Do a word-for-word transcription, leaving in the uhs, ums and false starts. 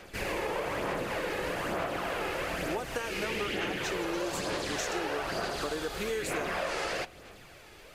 What that number actually is, we're still working on, but it appears that